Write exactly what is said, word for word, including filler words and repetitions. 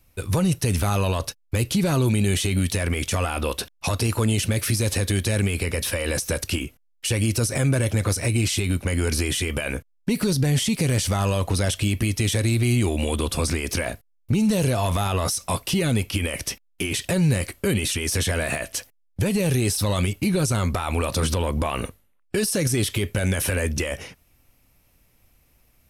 Van itt egy vállalat, mely kiváló minőségű termékcsaládot, hatékony és megfizethető termékeket fejlesztett ki. Segít az embereknek az egészségük megőrzésében, miközben sikeres vállalkozás kiépítése révén jó módot hoz létre. Mindenre a válasz a Kiani Kinect, és ennek ön is részese lehet. Vegyen részt valami igazán bámulatos dologban. Összegzésképpen ne feledje,